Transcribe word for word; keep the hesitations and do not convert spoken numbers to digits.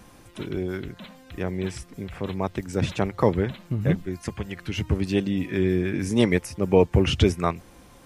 jam jest informatyk zaściankowy, mhm. jakby co po niektórzy powiedzieli z Niemiec, no bo polszczyznan.